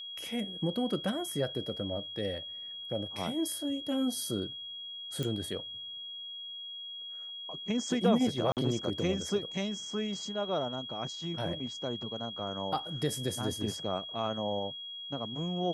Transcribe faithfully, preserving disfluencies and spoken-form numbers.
け、もともとダンスやってたのもあって、僕あの、はい。懸垂ダンスするんですよ。あ、懸垂ダンスっイメージてあれですか？湧きにくいと思うん懸垂、ですけど。懸垂しながらなんか足踏みはい。したりとか、なんかあの、あ、ですですなんですです。ていうんですか、あの、なんかムーンウォー